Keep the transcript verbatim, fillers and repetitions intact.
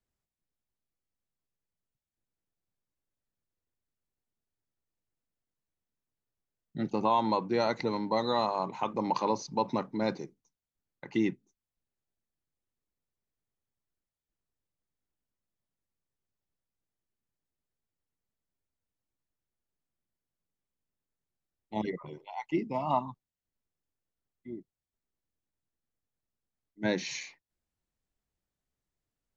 انت طبعا مقضيها اكل من بره لحد ما خلاص بطنك ماتت. اكيد. ايوه ايوه اكيد اه. أكيد. ماشي.